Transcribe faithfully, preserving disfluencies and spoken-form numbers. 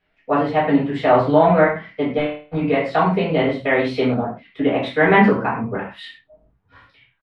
what is happening to cells longer, that then you get something that is very similar to the experimental kind of graphs.